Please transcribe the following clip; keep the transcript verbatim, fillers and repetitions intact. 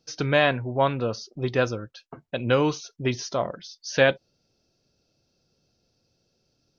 the man who wanders the desert and knows the stars, said